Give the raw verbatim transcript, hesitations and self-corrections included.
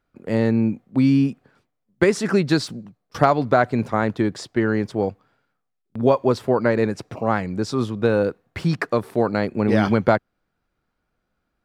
And we basically just traveled back in time to experience, well, what was Fortnite in its prime. This was the peak of Fortnite when yeah. we went back